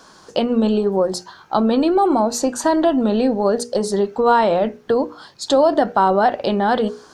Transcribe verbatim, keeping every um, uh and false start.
in millivolts. A minimum of six hundred millivolts is required to store the power in a